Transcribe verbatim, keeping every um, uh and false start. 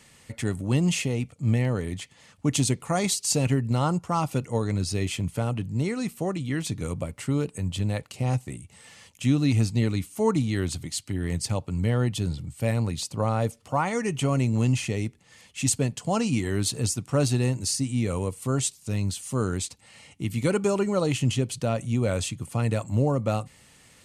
of WinShape Marriage, which is a Christ-centered nonprofit organization founded nearly forty years ago by Truett and Jeanette Cathy. Julie has nearly forty years of experience helping marriages and families thrive. Prior to joining WinShape, she spent twenty years as the president and C E O of First Things First. If you go to building relationships dot U S, you can find out more about